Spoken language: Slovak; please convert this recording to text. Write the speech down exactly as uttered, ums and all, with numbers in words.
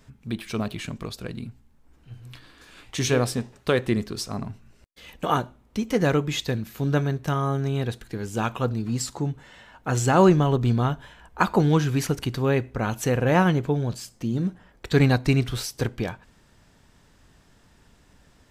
byť v čo najtichšom prostredí. Čiže vlastne to je tinnitus, áno. No a ty teda robíš ten fundamentálny, respektíve základný výskum a zaujímalo by ma, ako môžu výsledky tvojej práce reálne pomôcť tým, ktorí na tinnitus trpia.